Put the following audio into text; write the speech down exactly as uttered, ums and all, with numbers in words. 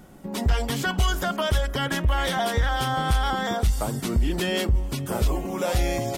Tangisha busa pale karipa ya ya. Pandunine karubula ye.